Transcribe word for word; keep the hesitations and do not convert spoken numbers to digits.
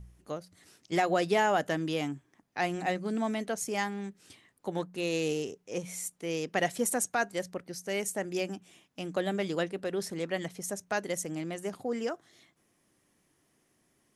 La guayaba también. En algún momento hacían como que este para fiestas patrias, porque ustedes también en Colombia, al igual que Perú, celebran las fiestas patrias en el mes de julio.